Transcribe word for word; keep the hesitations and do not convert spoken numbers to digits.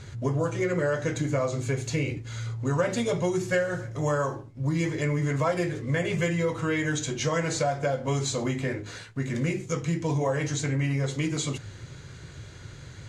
Woodworking in America two thousand fifteen. We're renting a booth there where we've and we've invited many video creators to join us at that booth so we can we can meet the people who are interested in meeting us, meet the